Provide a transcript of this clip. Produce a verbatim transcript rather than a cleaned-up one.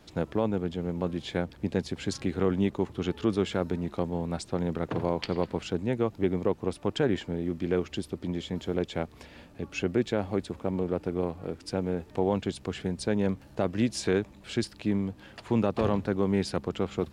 plony. Będziemy modlić się w intencji wszystkich rolników, którzy trudzą się, aby nikomu na stole nie brakowało chleba powszedniego. W ubiegłym roku rozpoczęliśmy jubileusz trzystupięćdziesięciolecia przybycia ojców Klarnetu, dlatego chcemy połączyć z poświęceniem tablicy wszystkim fundatorom tego miejsca, począwszy od